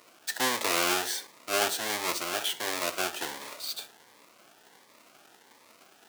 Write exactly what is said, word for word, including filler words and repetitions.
School days, Rosie was a national level gymnast.